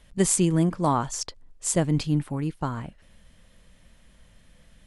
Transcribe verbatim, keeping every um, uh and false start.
The Sea Link lost, seventeen forty-five.